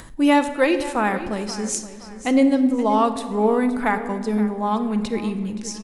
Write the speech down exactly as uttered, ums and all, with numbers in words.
We have great fireplaces, and in them the logs roar and crackle during the long winter evenings.